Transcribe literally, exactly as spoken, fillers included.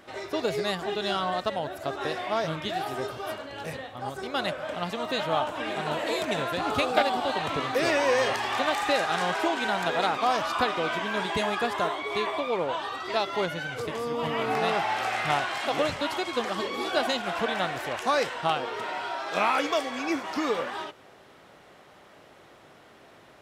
そうですね、本当にあの頭を使って、はい、技術で勝つ。あの今ね、あの橋本選手はあのいい意味ですね、喧嘩で勝とうと思ってるんですよ。えー、じゃなくてあの競技なんだから、はい、しっかりと自分の利点を生かしたっていうところが小谷選手に指摘するポイントですね。はい、これどっちかというと藤田選手の距離なんですよ。はい。はい。ああ、今も右フック。